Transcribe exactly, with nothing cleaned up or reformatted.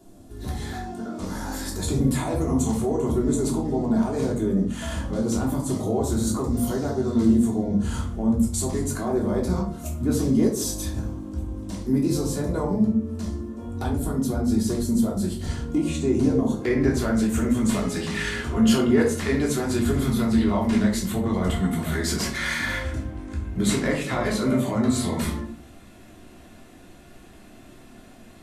Da steht ein Teil von unseren Fotos. Wir müssen jetzt gucken, wo wir eine Halle herkriegen, weil das einfach zu groß ist. Es kommt am Freitag wieder eine Lieferung und so geht es gerade weiter. Wir sind jetzt mit dieser Sendung Anfang zwanzig sechsundzwanzig. Ich stehe hier noch Ende zwanzig fünfundzwanzig und schon jetzt Ende zwanzig fünfundzwanzig laufen die nächsten Vorbereitungen von Faces. Wir sind echt heiß und wir freuen uns drauf.